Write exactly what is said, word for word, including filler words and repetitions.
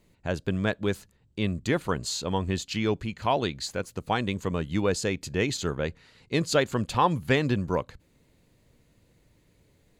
has been met with indifference among his G O P colleagues. That's the finding from a U S A Today survey. Insight from Tom Vandenbroek.